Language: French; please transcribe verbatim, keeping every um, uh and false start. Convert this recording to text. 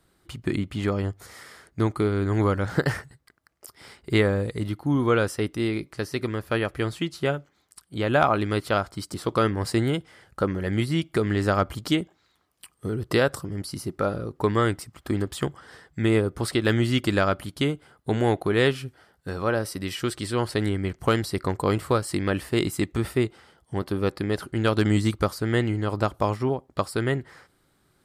il pige rien. Donc, euh, donc voilà. et, euh, et du coup, voilà, ça a été classé comme inférieur. Puis ensuite, il y a, il y a l'art, les matières artistiques sont quand même enseignées, comme la musique, comme les arts appliqués, euh, le théâtre, même si c'est pas commun et que c'est plutôt une option. Mais euh, pour ce qui est de la musique et de l'art appliqué, au moins au collège, euh, voilà, c'est des choses qui sont enseignées. Mais le problème, c'est qu'encore une fois, c'est mal fait et c'est peu fait. On te va te mettre une heure de musique par semaine, une heure d'art par jour, par semaine.